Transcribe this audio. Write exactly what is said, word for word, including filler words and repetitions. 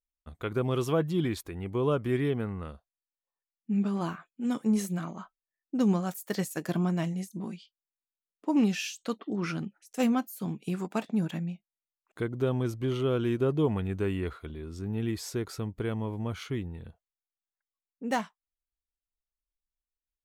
Когда мы разводились, ты не была беременна. Была, но не знала. Думала, от стресса гормональный сбой. Помнишь тот ужин с твоим отцом и его партнерами? Когда мы сбежали и до дома не доехали, занялись сексом прямо в машине. Да.